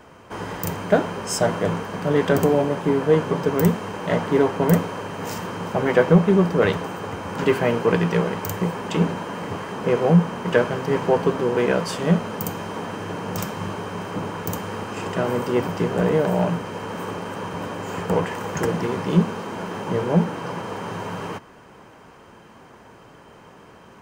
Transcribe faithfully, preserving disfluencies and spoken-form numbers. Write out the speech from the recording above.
একটা সার্কেল। তাহলে এটাকেও আমরা কীভাবেই করতে পারি, একই রকমে আমরা এটাকেও কী করতে পারি, ডিফাইন করে দিতে পারি ফিফটি, এবং এটা এখান থেকে কত দূরে আছে সেটা আমি দিয়ে দিতে পারি অন ফোর টু দিয়ে দিই, এবং